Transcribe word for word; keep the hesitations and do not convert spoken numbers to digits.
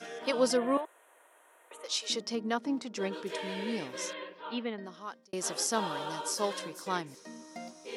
It was a rule that she should take nothing to drink between meals, even in the hot days of summer in that sultry climate.